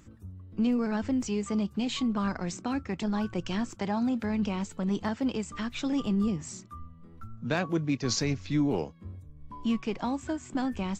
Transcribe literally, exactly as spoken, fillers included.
Newer ovens use an ignition bar or sparker to light the gas but only burn gas when the oven is actually in use. That would be to save fuel. You could also smell gas